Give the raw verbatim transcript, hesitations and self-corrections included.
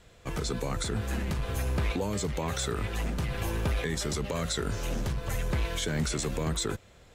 Up as a boxer. Law as a boxer. Ace as a boxer. Shanks as a boxer.